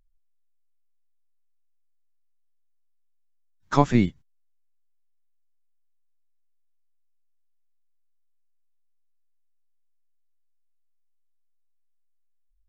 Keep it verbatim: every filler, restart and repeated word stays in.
Coffee.